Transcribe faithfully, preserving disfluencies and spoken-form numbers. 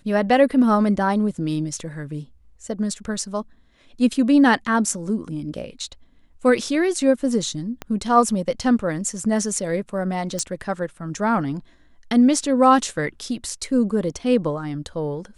"You had better come home and dine with me, Mister Hervey," said Mister Percival, "if you be not absolutely engaged. For here is your physician, who tells me that temperance is necessary for a man just recovered from drowning, and Mister Rochfort keeps too good a table, I am told,